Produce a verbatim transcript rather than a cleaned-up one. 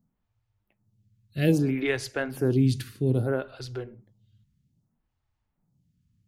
As Lydia Spencer reached for her husband.